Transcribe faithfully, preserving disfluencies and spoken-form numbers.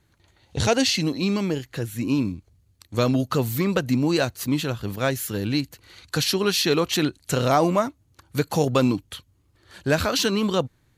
אחד השינויים המרכזיים והמורכבים בדימוי העצמי של החברה הישראלית קשור לשאלות של טראומה וקורבנות. לאחר שנים רבות